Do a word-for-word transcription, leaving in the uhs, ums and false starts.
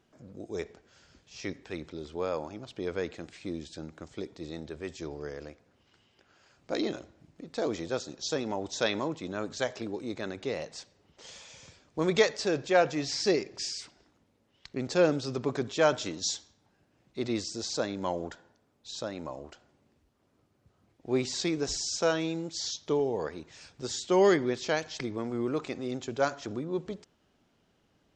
whip, shoot people as well. He must be a very confused and conflicted individual, really. But, you know, it tells you, doesn't it? Same old, same old. You know exactly what you're going to get. When we get to Judges six, in terms of the book of Judges, it is the same old, same old. We see the same story. The story which actually, when we were looking at the introduction, we would be